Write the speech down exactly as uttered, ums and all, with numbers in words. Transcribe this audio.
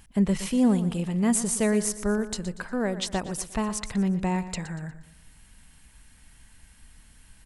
and the feeling gave a necessary spur to the courage that was fast coming back to her.